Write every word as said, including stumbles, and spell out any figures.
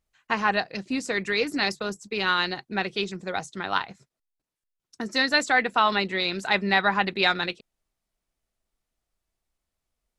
I had a, a few surgeries and I was supposed to be on medication for the rest of my life. As soon as I started to follow my dreams, I've never had to be on medication.